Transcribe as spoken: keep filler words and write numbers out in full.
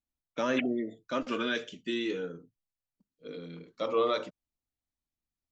Quand, il, quand Jordan a quitté, euh, euh, quand Jordan a quitté